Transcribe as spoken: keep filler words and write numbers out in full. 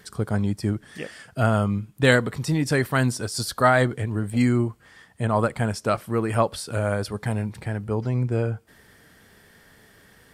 Just click on YouTube yep. um, there. But continue to tell your friends, uh, subscribe and review and all that kind of stuff really helps uh, as we're kind of kind of building the